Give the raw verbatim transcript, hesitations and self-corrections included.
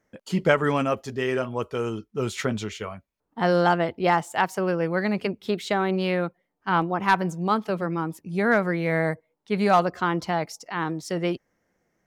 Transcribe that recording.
keep everyone up to date on what those those trends are showing. I love it. Yes, absolutely. We're going to keep showing you um, what happens month over month, year over year, give you all the context um, so that